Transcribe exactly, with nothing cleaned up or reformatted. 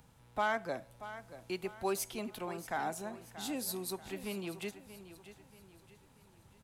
paga. E depois que entrou em casa, Jesus o preveniu de